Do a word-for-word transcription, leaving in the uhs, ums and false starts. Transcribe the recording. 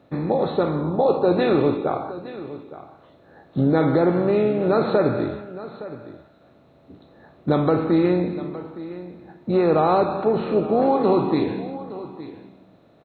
मौसम मोतदिल होता, न गर्मी न सर्दी न सर्दी। नंबर तीन, नंबर तीन ये रात पुरसुकून होती है।